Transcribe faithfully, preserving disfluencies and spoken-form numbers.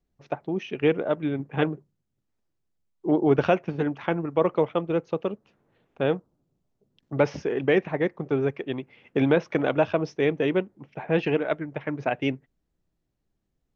ما فتحتوش غير قبل الامتحان، و- ودخلت في الامتحان بالبركه والحمد لله اتسطرت. تمام. بس بقيه الحاجات كنت بذاكر يعني. الماس كان قبلها خمس ايام تقريبا، ما فتحتهاش غير قبل الامتحان بساعتين.